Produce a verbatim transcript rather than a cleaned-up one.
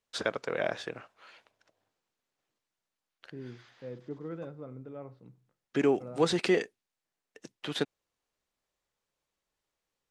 Cero te voy a decir. Sí, eh, yo creo que tenés totalmente la razón. Pero ¿verdad? Vos es que tú